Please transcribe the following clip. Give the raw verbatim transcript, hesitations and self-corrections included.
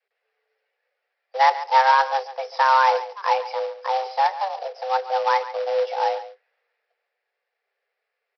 Let's allow the specialized item. Are you certain it's what you like to enjoy?